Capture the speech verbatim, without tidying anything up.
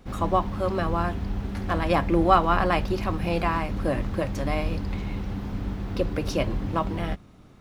เขาบอกเพิ่มมาว่าอะไรอยากรู้ว่าว่าอะไรที่ทำให้ได้เผื่อเผื่อจะได้เก็บไปเขียนรอบหน้า